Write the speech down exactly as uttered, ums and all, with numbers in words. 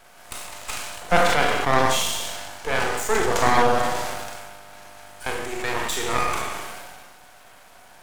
Activate the pass down through the hole and be mounted up